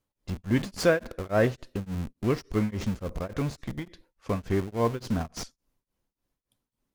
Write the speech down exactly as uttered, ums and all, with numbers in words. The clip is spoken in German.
Die Blütezeit reicht im ursprünglichen Verbreitungsgebiet von Februar bis März.